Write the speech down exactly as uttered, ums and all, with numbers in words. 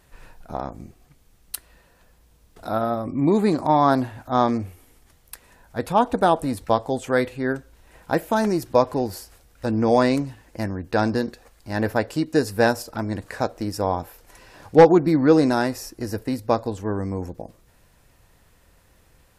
Um, uh, moving on, um, I talked about these buckles right here. I find these buckles annoying and redundant, and if I keep this vest, I'm going to cut these off. What would be really nice is if these buckles were removable.